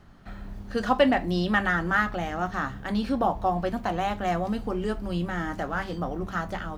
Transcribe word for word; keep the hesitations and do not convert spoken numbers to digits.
คือเขาเป็นแบบนี้มานานมากแล้วอะค่ะอันนี้คือบอกกองไปตั้งแต่แรกแล้วว่าไม่ควรเลือกนุ้ยมาแต่ว่าเห็นบอกว่าลูกค้าจะเอา